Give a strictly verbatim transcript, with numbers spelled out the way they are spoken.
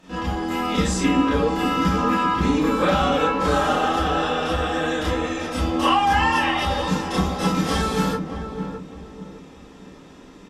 Yes, you know me without a pride. All right!